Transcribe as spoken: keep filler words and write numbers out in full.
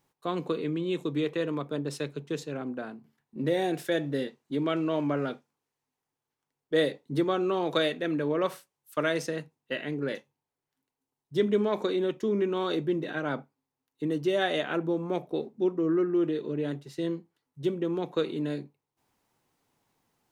kanko e miñi ko biyeteeɗo Mapenda Seck Cosi Ramdan. Ndeen fedde yimanno mbalak ɓe jimanno ko e ɗemde wolof, français e anglais. Jimdi makko ina tugnino e bindi arab, ina jeeya e album makko ɓurɗo lollude orientisme. Jimdi makko ina